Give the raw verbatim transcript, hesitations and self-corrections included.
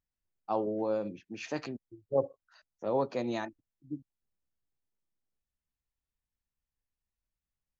او مش مش فاكر بالظبط. فهو كان يعني